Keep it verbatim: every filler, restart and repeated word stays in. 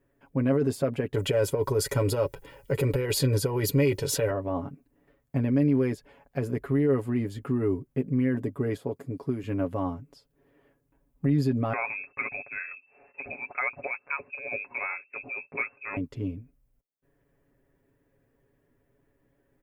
Whenever the subject of jazz vocalists comes up, a comparison is always made to Sarah Vaughan. And in many ways, as the career of Reeves grew, it mirrored the graceful conclusion of Vaughan's. Reeves admired nineteen.